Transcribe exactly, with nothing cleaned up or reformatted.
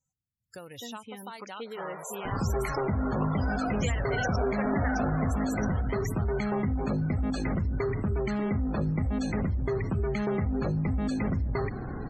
Go to shopify dot com. Yo decía,